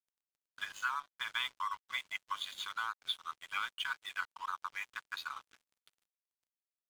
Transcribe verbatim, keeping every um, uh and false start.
Le zampe vengono quindi posizionate sulla bilancia ed accuratamente pesate.